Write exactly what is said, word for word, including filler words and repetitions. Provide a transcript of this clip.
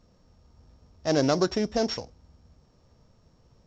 and a number two pencil.